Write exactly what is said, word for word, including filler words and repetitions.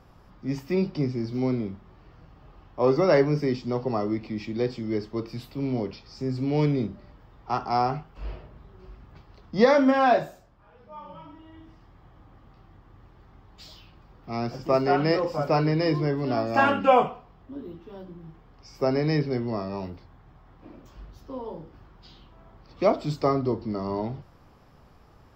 He's thinking since morning. I was not even saying he should not come and wake you, he should let you rest, but it's too much. Since morning. Uh-uh. Yeah, miss! And Sister Nene, Sister Nene is not even around. Stand up! Sister Nene is not even around. Stop. You have to stand up now.